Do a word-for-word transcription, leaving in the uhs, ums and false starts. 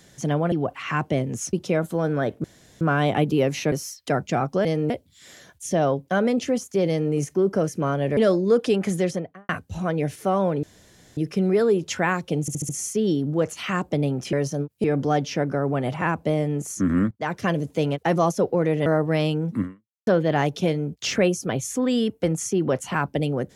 And I want to see what happens. Be careful in like my idea of sugar is dark chocolate in it. So I'm interested in these glucose monitors, you know, looking because there's an app on your phone. You can really track and see what's happening to yours and your blood sugar when it happens, mm-hmm. that kind of a thing. And I've also ordered a ring mm-hmm. so that I can trace my sleep and see what's happening with